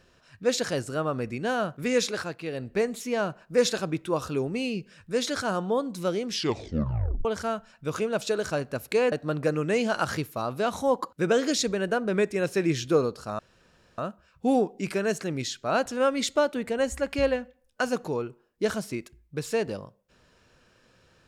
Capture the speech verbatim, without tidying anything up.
ויש לך עזרה מהמדינה, ויש לך קרן פנסיה, ויש לך ביטוח לאומי, ויש לך המון דברים שיכולים לך, ויכולים לאפשר לך לתפקד את מנגנוני האכיפה והחוק. וברגע שבן אדם באמת ינסה לשדוד אותך, הוא ייכנס למשפט, ומהמשפט הוא ייכנס לכלא. אז הכל יחסית בסדר.